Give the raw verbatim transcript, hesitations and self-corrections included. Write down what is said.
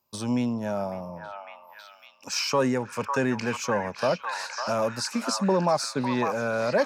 Розуміння, що є в квартирі і для чого, так? Е, от наскільки це були масові, е,